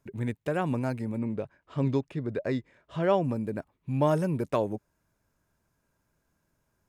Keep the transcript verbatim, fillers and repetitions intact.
minute ꯇꯔꯥꯃꯉꯥꯒꯤ ꯃꯅꯨꯡꯗ ꯍꯥꯡꯗꯣꯛꯈꯤꯕꯗ ꯑꯩ ꯍꯔꯥꯎꯃꯟꯗꯅ ꯃꯥꯂꯪꯗ ꯇꯥꯎꯕ